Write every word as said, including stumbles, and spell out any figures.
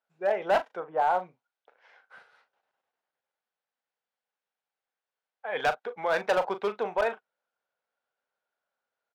ازاي لابتوب يا عم؟ اللابتوب، ما انت لو كنت قلت موبايل